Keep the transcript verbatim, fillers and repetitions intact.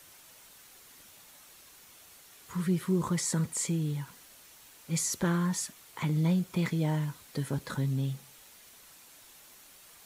Pouvez-vous ressentir l'espace à l'intérieur de votre nez?